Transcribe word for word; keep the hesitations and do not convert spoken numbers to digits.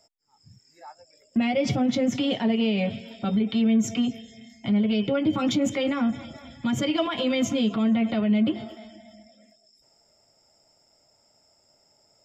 Marriage ఫంక్షన్స్కి అలాగే public ఈవెంట్స్కి and అలాగే ఎటువంటి ఫంక్షన్స్కైనా మా సరిగమ ఈవెంట్స్ని కాంటాక్ట్ అవ్వండి.